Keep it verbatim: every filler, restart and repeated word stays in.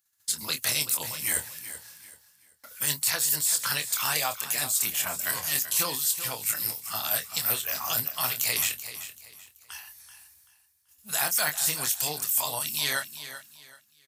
Really painful when your intestines kind of tie up against each other. It kills children, uh, you know, on, on occasion. That vaccine was pulled the following year.